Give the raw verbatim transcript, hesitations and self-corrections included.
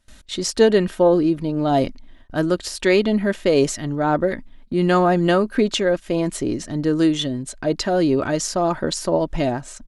She stood in full evening light. I looked straight in her face, and Robert, you know I'm no creature of fancies and delusions. I tell you, I saw her soul pass.